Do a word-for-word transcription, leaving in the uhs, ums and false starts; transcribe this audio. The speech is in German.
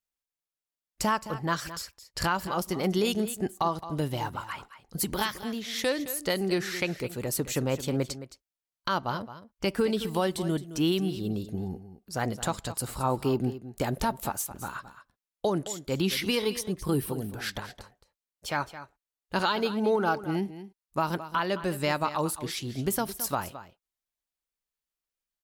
Tag und Nacht trafen aus den entlegensten Orten Bewerber ein, und sie brachten die schönsten Geschenke für das hübsche Mädchen mit. Aber der König wollte nur demjenigen seine Tochter zur Frau geben, der am tapfersten war und der die schwierigsten Prüfungen bestand. Tja, nach einigen Monaten waren alle Bewerber ausgeschieden, bis auf zwei.